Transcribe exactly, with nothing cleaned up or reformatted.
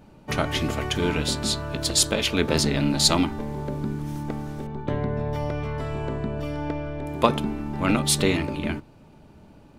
Attraction for tourists. It's especially busy in the summer. But we're not staying here.